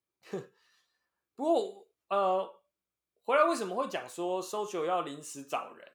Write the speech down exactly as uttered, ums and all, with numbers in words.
不过呃，回来为什么会讲说 social 要临时找人？